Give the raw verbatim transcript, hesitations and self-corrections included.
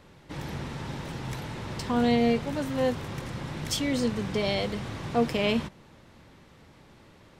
Tonic, what was the Tears of the Dead? Okay.